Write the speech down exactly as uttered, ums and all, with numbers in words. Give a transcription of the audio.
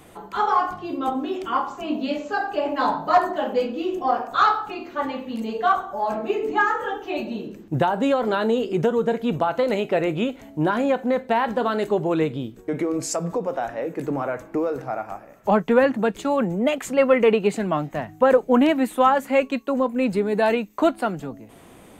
अब आपकी मम्मी आपसे ये सब कहना बंद कर देगी और आपके खाने पीने का और भी ध्यान रखेगी। दादी और नानी इधर उधर की बातें नहीं करेगी, ना ही अपने पैर दबाने को बोलेगी, क्योंकि उन सबको पता है कि तुम्हारा ट्वेल्थ आ रहा है और ट्वेल्थ बच्चों नेक्स्ट लेवल डेडिकेशन मांगता है, पर उन्हें विश्वास है कि तुम अपनी जिम्मेदारी खुद समझोगे।